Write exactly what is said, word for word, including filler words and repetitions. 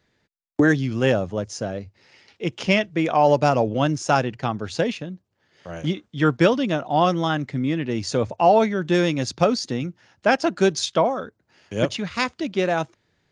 where you live, let's say. It can't be all about a one-sided conversation. Right. You, you're building an online community. So if all you're doing is posting, that's a good start. Yep. But you have to get out